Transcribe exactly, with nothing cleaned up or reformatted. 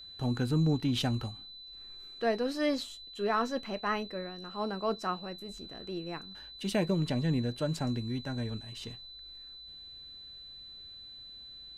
同，可是目的相同。对，都是主要是陪伴一个人，然后能够找回自己的力量。接下来跟我们讲一下你的专长领域大概有哪一些？